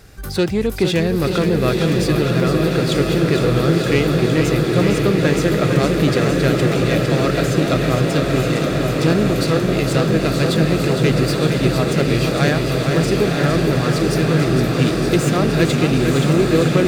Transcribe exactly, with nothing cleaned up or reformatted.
Saudi अरब के शहर मक्का में वाक़ा मस्जिद अल हराम में कंस्ट्रक्शन के दौरान क्रेन गिरने से कम अज़ कम पैंसठ अफराद की जान जा चुकी है और अस्सी अफराद जख्मी हैं। जानी नुकसान में इजाफे का खदशा है क्योंकि जिस वक्त ये हादसा पेश आया मस्जिद अल हराम नमाजियों से भरी हुई थी। इस साल हज के लिए मजमूई तौर पर